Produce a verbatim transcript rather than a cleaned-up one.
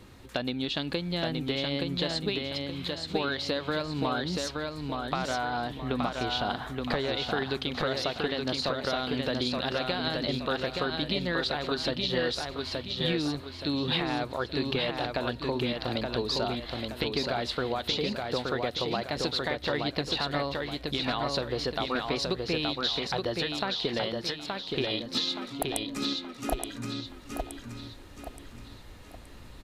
tanim nyo siyang ganyan, tanim then siyang ganyan, just wait then just for wait. several months, for several months para lumaki siya. Lumaki Kaya if you're looking for a succulent na sobrang daling alagaan and perfect for beginners, I would suggest you to have or to get a Kalanchoe tomentosa. Thank you guys for watching. Don't forget to like and subscribe to our YouTube channel. You may also visit our Facebook page at Desert Succulent page.